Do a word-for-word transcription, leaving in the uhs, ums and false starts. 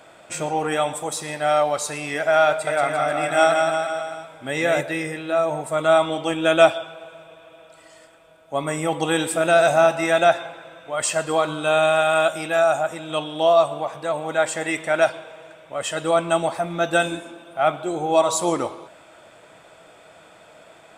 شرور أنفسنا وسيئات أعمالنا، من يهديه الله فلا مضل له ومن يضلل فلا هادي له، وأشهد أن لا إله إلا الله وحده لا شريك له، وأشهد أن محمدًا عبده ورسوله.